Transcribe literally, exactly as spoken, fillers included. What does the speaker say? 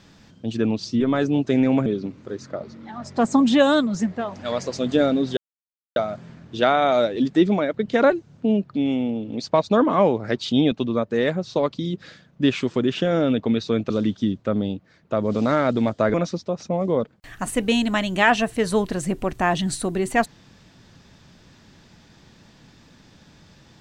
A gente denuncia, mas não tem nenhuma mesmo para esse caso. É uma situação de anos, então? É uma situação de anos. Já, já ele teve uma época que era um, um espaço normal, retinho, tudo na terra, só que deixou, foi deixando, e começou a entrar ali que também está abandonado, uma taga nessa situação agora. A C B N Maringá já fez outras reportagens sobre esse assunto.